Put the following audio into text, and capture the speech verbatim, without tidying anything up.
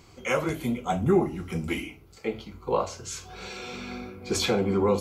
everything I knew you can be. Thank you, Colossus. Just trying to be the world's